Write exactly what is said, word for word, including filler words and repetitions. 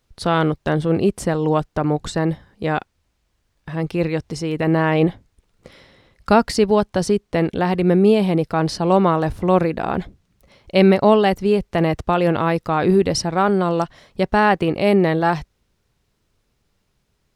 saanut tämän sun itseluottamuksen ja hän kirjoitti siitä näin. Kaksi vuotta sitten lähdimme mieheni kanssa lomalle Floridaan. Emme olleet viettäneet paljon aikaa yhdessä rannalla ja päätin ennen lähteä